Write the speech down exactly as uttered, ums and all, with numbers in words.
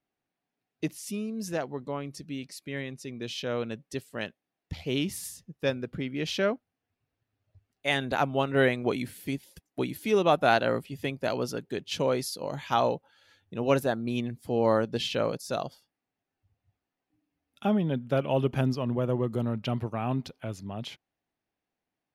it seems that we're going to be experiencing this show in a different pace than the previous show. And I'm wondering what you feel, what you feel about that, or if you think that was a good choice, or how, you know, what does that mean for the show itself? I mean, that all depends on whether we're going to jump around as much.